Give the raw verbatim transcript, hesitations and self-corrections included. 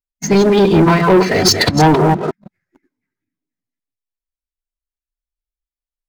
See me in my office tomorrow.